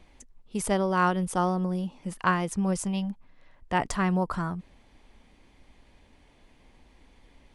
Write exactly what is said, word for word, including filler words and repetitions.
he said aloud and solemnly, his eyes moistening. That time will come.